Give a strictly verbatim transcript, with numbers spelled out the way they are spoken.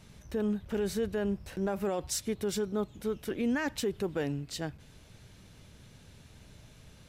ten prezydent Nawrocki, to że no, to, to inaczej to będzie.